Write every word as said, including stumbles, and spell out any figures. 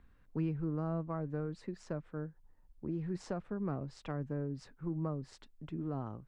We who love are those who suffer. We who suffer most are those who most do love.